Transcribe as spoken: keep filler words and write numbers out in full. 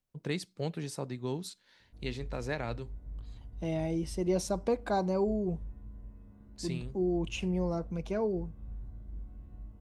três pontos de saldo de gols e a gente tá zerado. É, aí seria sapecar, né? O, Sim. o, o timinho lá, como é que é? O